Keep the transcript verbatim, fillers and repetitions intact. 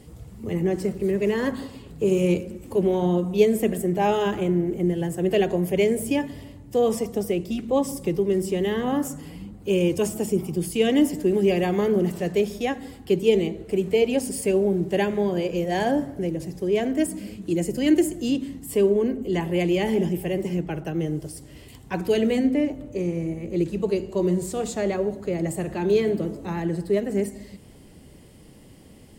Buenas noches, primero que nada. Eh, como bien se presentaba en, en el lanzamiento de la conferencia, todos estos equipos que tú mencionabas, eh, todas estas instituciones, estuvimos diagramando una estrategia que tiene criterios según tramo de edad de los estudiantes y las estudiantes y según las realidades de los diferentes departamentos. Actualmente, eh, el equipo que comenzó ya la búsqueda, el acercamiento a los estudiantes es